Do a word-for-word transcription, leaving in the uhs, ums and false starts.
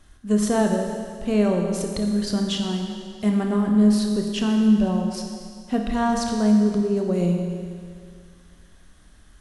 The Sabbath, pale with September sunshine and monotonous with chiming bells, had passed languidly away.